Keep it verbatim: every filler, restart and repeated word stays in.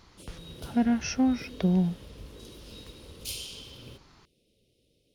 хорошо, жду.